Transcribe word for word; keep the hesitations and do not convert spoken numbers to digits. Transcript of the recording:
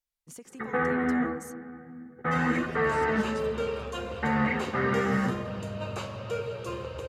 sixty-five returns.